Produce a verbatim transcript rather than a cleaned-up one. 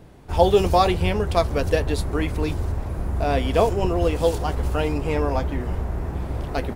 Holding a body hammer, talk about that just briefly. Uh, you don't want to really hold it like a framing hammer, like you're like a